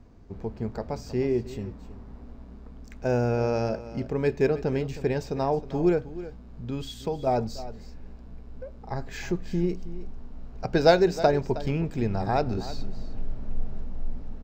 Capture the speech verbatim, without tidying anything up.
um pouquinho o capacete. Uh, e prometeram também diferença na altura dos soldados. Acho que, apesar de eles estarem um pouquinho inclinados,